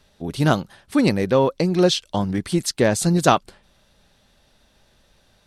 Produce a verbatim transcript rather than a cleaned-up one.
胡天行，歡迎嚟到 English on Repeat 嘅新一集。